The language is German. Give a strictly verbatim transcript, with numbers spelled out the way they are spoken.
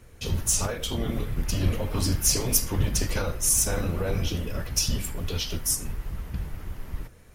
Zeitungen, die den Oppositionspolitiker Sam Rainsy aktiv unterstützen.